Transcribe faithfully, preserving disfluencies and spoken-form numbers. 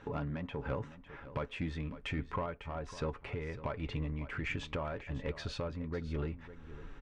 and mental health by choosing to prioritize self-care by eating a nutritious diet and exercising regularly,